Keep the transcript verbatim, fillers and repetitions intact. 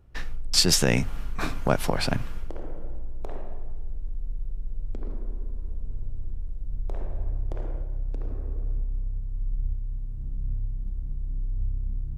It's just a wet floor sign.